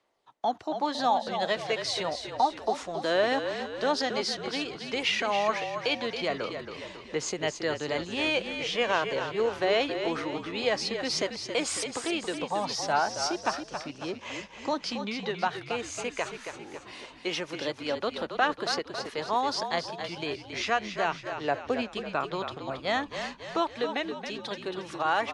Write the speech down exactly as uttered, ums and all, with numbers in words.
en proposant une réflexion en profondeur dans un esprit d'échange et de dialogue. Le sénateur de l'Allier, Gérard Deriot, veille aujourd'hui à ce que cet esprit de Bransat, si particulier, continue de marquer ses carrefours. Et je voudrais dire d'autre part que cette conférence, intitulée « Jeanne d'Arc, la politique par d'autres moyens », porte le même titre que l'ouvrage